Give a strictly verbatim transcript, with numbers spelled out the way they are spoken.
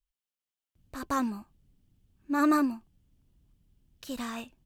パパもママも嫌い。